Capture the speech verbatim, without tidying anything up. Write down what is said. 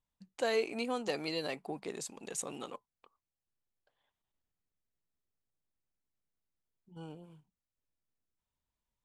絶対日本では見れない光景ですもんね、そんなの。うん。